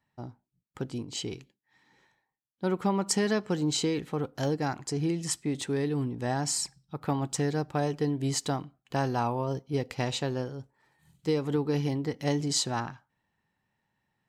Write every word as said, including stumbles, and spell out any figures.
på din sjæl. Når du kommer tættere på din sjæl, får du adgang til hele det spirituelle univers og kommer tættere på al den visdom, der er lagret i Akasha-laget, der hvor du kan hente alle de svar.